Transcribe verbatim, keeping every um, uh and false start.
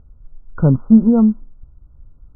Concilium